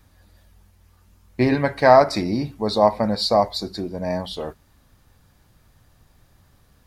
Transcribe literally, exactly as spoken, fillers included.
Bill McCarty was often a substitute announcer.